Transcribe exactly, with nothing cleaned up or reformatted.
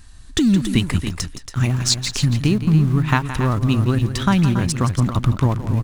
"Do you think of it?" I asked Kennedy when we were half through our meal at a tiny restaurant on Upper Broadway.